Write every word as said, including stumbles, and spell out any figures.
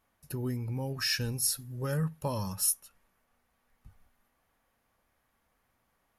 Doing motions were passed.